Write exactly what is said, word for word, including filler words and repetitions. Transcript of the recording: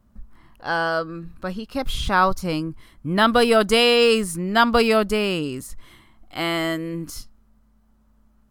Um, but he kept shouting, "Number your days, number your days." And